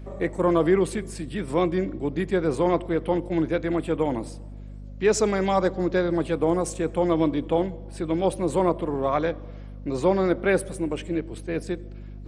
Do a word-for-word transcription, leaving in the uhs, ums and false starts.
е коронавирусит си gjithë vendin, goditjet dhe zonat ku jeton komuniteti i Maqedonas. Pjesa më e madhe e komunitetit Maqedonas që jeton në vendin tonë, sidomos në zonat rurale, në zonën e Prespës në Bashkinë e Pustecit,